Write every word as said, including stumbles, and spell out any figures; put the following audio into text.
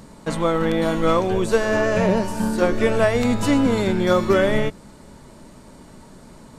Worry and roses circulating in your brain.